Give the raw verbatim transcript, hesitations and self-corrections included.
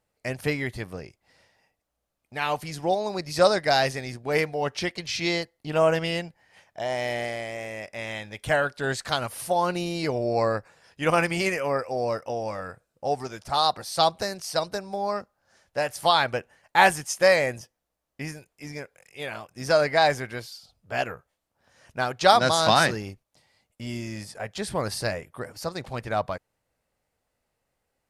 and figuratively. Now, if he's rolling with these other guys and he's way more chicken shit, you know what I mean? And, and the character is kind of funny, or you know what I mean, or or or over the top, or something, something more, that's fine. But as it stands, he's he's gonna, you know, these other guys are just better. Now, John Moxley is, I just want to say, something pointed out by